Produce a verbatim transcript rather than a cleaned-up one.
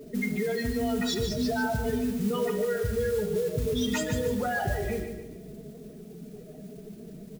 Girl, you know I'm just jiving, nowhere near with, but she's still riding.